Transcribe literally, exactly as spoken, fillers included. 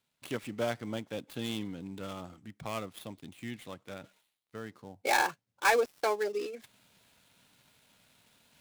you off your back and make that team and uh, be part of something huge like that. Very cool. Yeah, I was so relieved.